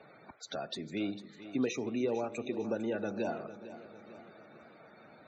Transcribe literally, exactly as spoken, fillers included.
Star T V imeshuhudia watu wakigombania dagaa.